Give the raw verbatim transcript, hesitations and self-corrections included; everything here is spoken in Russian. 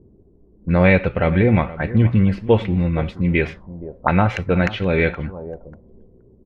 Но эта проблема отнюдь не ниспослана нам с небес, она создана человеком.